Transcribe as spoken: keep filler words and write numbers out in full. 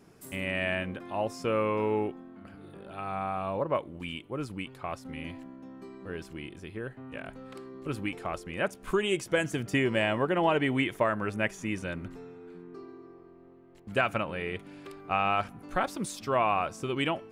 And also, uh, what about wheat? What does wheat cost me? Where is wheat? Is it here? Yeah. What does wheat cost me? That's pretty expensive too, man. We're going to want to be wheat farmers next season. Definitely. Uh, perhaps some straw so that we don't